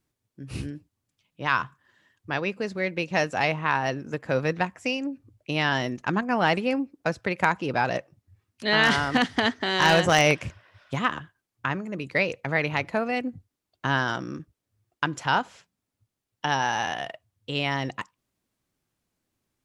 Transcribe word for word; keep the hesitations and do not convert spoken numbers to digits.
Mhm. Yeah. My week was weird because I had the COVID vaccine, and I'm not gonna lie to you, I was pretty cocky about it. Um, I was like, yeah, I'm gonna be great. I've already had COVID. Um, I'm tough. Uh, and I,